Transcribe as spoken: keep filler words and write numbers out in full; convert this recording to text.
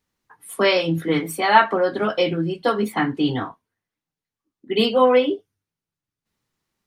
fue influenciada por otro erudito bizantino, Grigori